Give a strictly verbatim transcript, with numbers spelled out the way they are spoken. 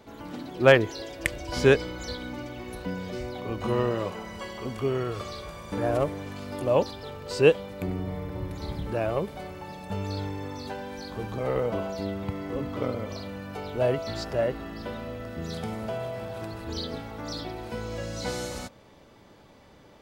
Lady, sit. Good girl. Good girl. Down. No. Sit. Down. Good girl. Good girl. Lady, stay.